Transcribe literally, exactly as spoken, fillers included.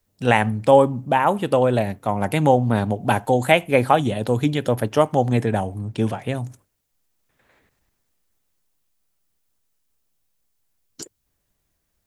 Làm tôi báo cho tôi là còn là cái môn mà một bà cô khác gây khó dễ tôi, khiến cho tôi phải drop môn ngay từ đầu, kiểu vậy không?